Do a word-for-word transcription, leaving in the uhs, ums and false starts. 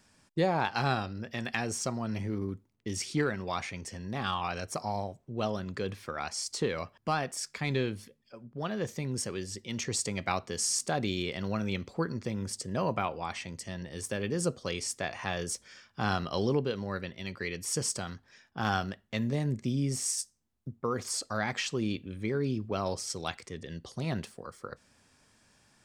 Yeah, um, and as someone who is here in Washington now, that's all well and good for us too. But kind of one of the things that was interesting about this study, and one of the important things to know about Washington, is that it is a place that has um, a little bit more of an integrated system. Um, and then these births are actually very well selected and planned for for